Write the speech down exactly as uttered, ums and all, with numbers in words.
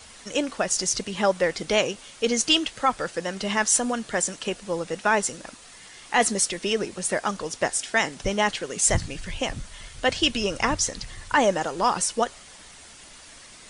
An inquest is to be held there to-day, it is deemed proper for them to have some one present capable of advising them. As Mister Veeley was their uncle's best friend, they naturally sent me for him, but he being absent, I am at a loss what